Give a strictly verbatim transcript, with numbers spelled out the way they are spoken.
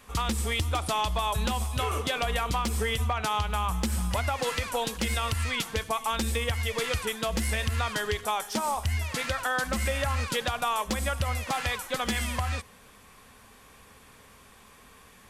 and sweet cassava. Nut, nut, yellow yam and green banana. What about the pumpkin and sweet pepper and the yaki where you tin up send America? Cha, figure earn up the Yankee dollar. When you done collect, you remember this.